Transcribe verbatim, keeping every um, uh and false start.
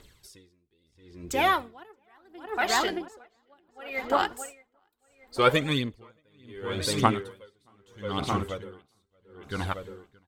season B. Season B. Damn, what a relevant what question. Relevant, what, what are your thoughts? What are your, what are your so I think the important thing here is trying to focus too much on whether it's going to happen.